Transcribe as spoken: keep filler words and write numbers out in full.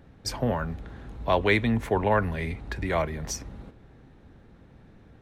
his horn while waving forlornly to the audience.